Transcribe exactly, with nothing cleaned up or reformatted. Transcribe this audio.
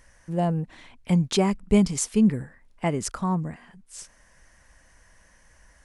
them, and Jack bent his finger at his comrades.